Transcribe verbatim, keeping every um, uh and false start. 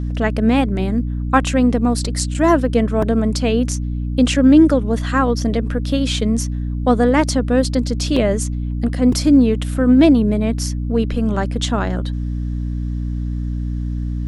like a madman, uttering the most extravagant rhodomontades, intermingled with howls and imprecations, while the latter burst into tears and continued for many minutes weeping like a child.